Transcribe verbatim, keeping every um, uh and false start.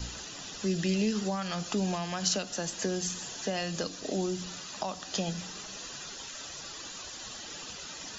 We believe one or two mama shops are still sell the old odd can.